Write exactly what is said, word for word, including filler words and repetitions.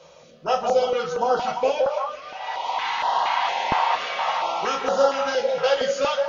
Representatives Marsha Polk, Representative Betty Sutton,